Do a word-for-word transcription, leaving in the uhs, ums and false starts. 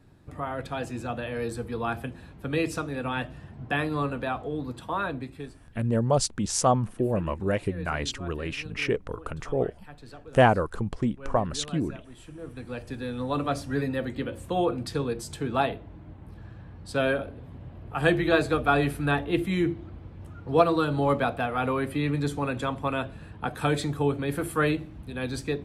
Prioritize these other areas of your life. And for me, it's something that I bang on about all the time because... And there must be some form of recognized relationship or control, that or complete promiscuity. We shouldn't have neglected it, and a lot of us really never give it thought until it's too late. So I hope you guys got value from that. If you want to learn more about that, right, or if you even just want to jump on a, a coaching call with me for free, you know, just get